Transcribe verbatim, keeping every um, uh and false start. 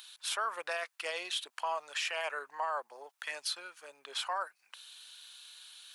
Servadac gazed upon the shattered marble, pensive and disheartened.